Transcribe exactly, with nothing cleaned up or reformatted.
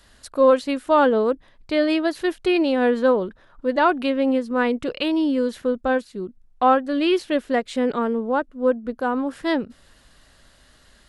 Scores he followed till he was fifteen years old, without giving his mind to any useful pursuit, or the least reflection on what would become of him.